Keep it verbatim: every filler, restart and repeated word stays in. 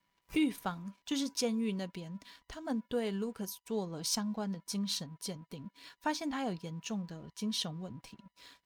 狱房就是监狱那边，他们对 Lucas 做了相关的精神鉴定，发现他有严重的精神问题。